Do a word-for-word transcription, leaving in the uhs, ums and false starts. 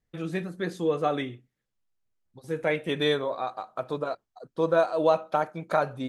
duzentas pessoas ali. Você tá entendendo a, a, a toda, a toda o ataque em cadeia